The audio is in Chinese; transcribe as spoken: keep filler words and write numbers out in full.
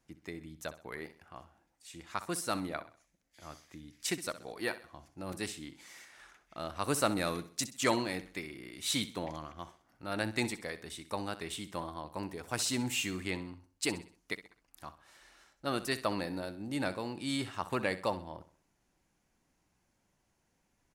伫第二十回哈，是学佛三要啊，第七十五页哈，那这是呃学佛三要即章的第四段啦哈。那咱顶一届就是讲到第四段吼，讲到发心修行正德哈。那么这当然啦，你若讲以学佛来讲吼，